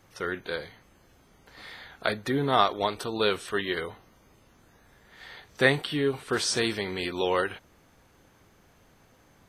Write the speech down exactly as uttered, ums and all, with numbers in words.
Third day. I do not want to live for you. Thank you for saving me, Lord.